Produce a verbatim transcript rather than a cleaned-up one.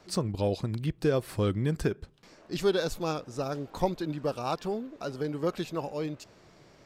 Unterstützung brauchen, gibt er folgenden Tipp. Ich würde erstmal sagen, kommt in die Beratung. Also wenn du wirklich noch orientiert